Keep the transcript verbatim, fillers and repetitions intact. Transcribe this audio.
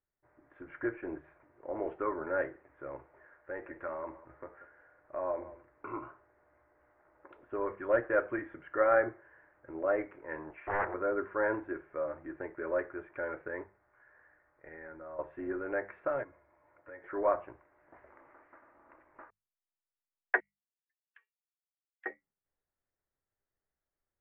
subscriptions almost overnight. So thank you, Tom. um, so if you like that, please subscribe and like and share it with other friends if uh, you think they like this kind of thing. And I'll see you the next time. Thanks for watching.